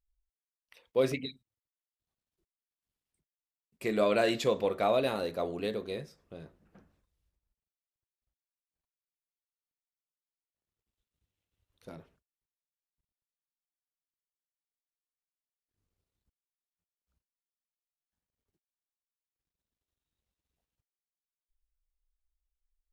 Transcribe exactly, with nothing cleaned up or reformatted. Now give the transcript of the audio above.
¿Puedo decir que, que lo habrá dicho por cábala de cabulero que es? Eh. Claro.